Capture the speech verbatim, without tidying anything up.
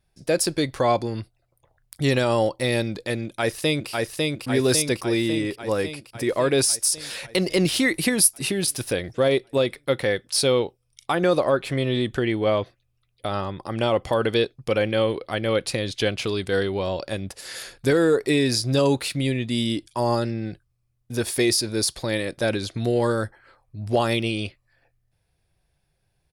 That's a big problem. You know, and and I think I think realistically, I think, I think, like I think, the artists, I think, I think, and and here here's here's the thing, right? Like, okay, so I know the art community pretty well. Um, I'm not a part of it, but I know I know it tangentially very well, and there is no community on the face of this planet that is more whiny